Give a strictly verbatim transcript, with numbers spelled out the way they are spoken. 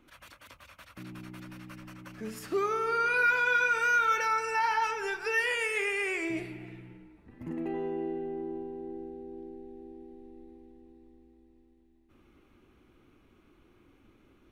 Cause who don't love to bleed?